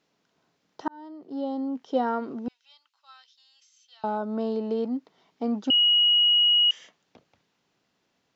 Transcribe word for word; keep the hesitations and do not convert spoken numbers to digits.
Tan Ean Kiam, Vivien Quahe Seah Mei Lin, and